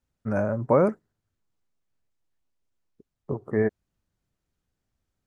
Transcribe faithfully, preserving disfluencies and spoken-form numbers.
امباير. اوكي.